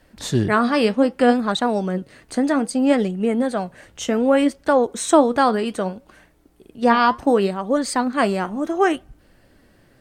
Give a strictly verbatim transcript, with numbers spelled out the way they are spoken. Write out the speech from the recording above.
是，然后它也会跟好像我们成长经验里面那种权威受受到的一种压迫也好，或者伤害也好，我都会